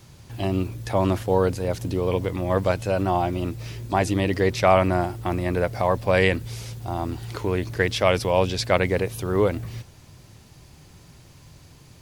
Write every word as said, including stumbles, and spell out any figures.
and telling the forwards they have to do a little bit more. But uh, no, I mean, Mizey made a great shot on the on the end of that power play, and um, Cooley, great shot as well. Just got to get it through. And